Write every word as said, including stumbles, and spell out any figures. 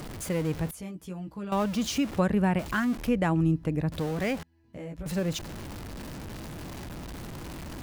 essere dei pazienti oncologici, può arrivare anche da un integratore. Eh, professore